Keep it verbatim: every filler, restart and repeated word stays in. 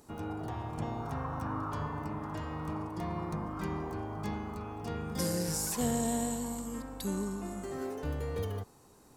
Deserto